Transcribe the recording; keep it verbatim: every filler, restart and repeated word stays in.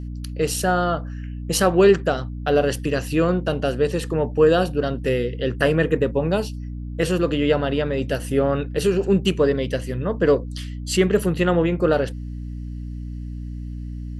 esa, esa vuelta a la respiración tantas veces como puedas durante el timer que te pongas. Eso es lo que yo llamaría meditación. Eso es un tipo de meditación, ¿no? Pero siempre funciona muy bien con la respiración.